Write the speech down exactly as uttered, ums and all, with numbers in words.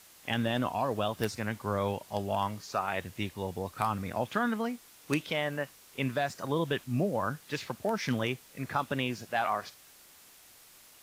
and then our wealth is going to grow alongside the global economy. Alternatively, we can invest a little bit more disproportionately in companies that are